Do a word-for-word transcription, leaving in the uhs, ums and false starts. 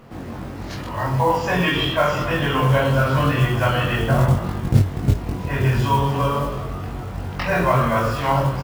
renforcer l'efficacité de l'organisation de l'examen d'État et des autres évaluations